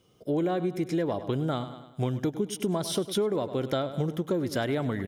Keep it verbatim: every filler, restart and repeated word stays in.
ओला बी तितले वापरना, म्हणटकूच तूं मातसो चड वापरता म्हूण तुका विचारया म्हणलें.